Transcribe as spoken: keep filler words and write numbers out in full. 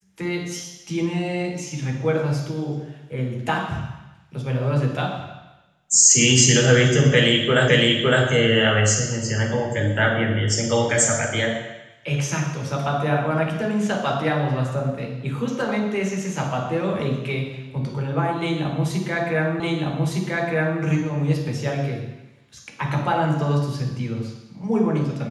Te si tiene si recuerdas tú el TAP, los veladores de TAP. Sí, sí los he visto en películas, películas que a veces mencionan como que el tap y empiezan como que a zapatear. Exacto, zapatear. Bueno, aquí también zapateamos bastante. Y justamente es ese zapateo el que, junto con el baile y la música, crean, y la música crean un ritmo muy especial que pues, acaparan todos tus sentidos. Muy bonito también.